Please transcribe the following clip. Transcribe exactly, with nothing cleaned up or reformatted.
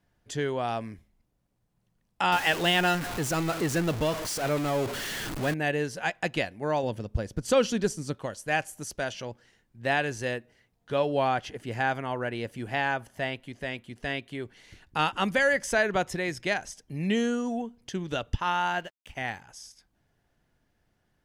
To um, uh, Atlanta is on the is in the books. I don't know when that is. I, again, we're all over the place. But Socially Distanced, of course, that's the special. That is it. Go watch if you haven't already. If you have, thank you, thank you, thank you. Uh, I'm very excited about today's guest. New to the podcast.